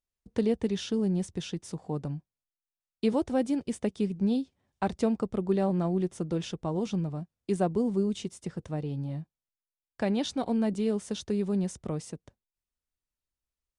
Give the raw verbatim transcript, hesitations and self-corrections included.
будто лето решило не спешить с уходом. И вот в один из таких дней Артемка прогулял на улице дольше положенного и забыл выучить стихотворение. Конечно, он надеялся, что его не спросят.